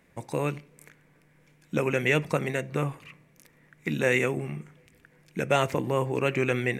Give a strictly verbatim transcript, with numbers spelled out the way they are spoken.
وقال: لو لم يبق من الدهر إلا يوم لبعث الله رجلا من